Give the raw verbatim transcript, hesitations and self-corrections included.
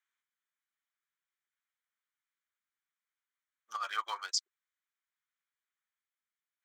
Mario Gomez.